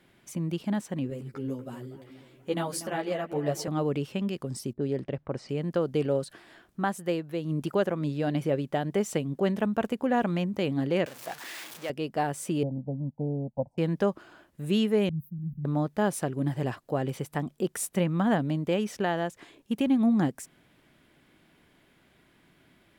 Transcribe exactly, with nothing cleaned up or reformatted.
indígenas a nivel global. En Australia, la población aborigen, que constituye el tres por ciento de los más de veinticuatro millones de habitantes, se encuentran particularmente en alerta, ya que casi el veinte por ciento vive en zonas remotas, algunas de las cuales están extremadamente aisladas y tienen un acceso